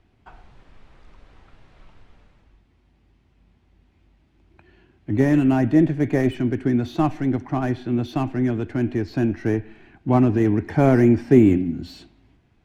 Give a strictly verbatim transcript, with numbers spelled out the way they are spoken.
Again, an identification between the suffering of Christ and the suffering of the twentieth century, one of the recurring themes.